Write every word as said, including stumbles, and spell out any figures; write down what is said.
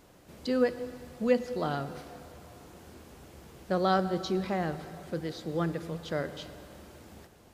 Do it with love, the love that you have for this wonderful church.